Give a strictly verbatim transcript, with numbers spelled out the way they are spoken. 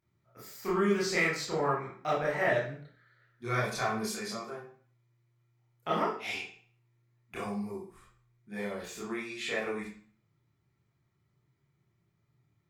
through the sandstorm up ahead. Do I have time to say something? Uh-huh. Hey, don't move. There are three shadowy...